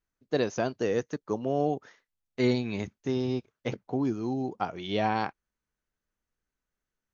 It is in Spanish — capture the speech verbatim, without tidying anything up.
Interesante este, como en este Scooby-Doo había